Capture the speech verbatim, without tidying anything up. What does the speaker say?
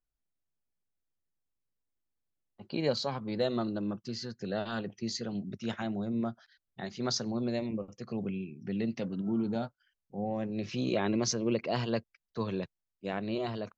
اكيد يا صاحبي، دايما لما بتيجي سيره الاهل بتيجي سيره بتيجي حاجه مهمه. يعني في مثل مهم دايما بفتكره بال... باللي انت بتقوله ده، هو ان في يعني مثلا يقول لك اهلك تهلك. يعني ايه اهلك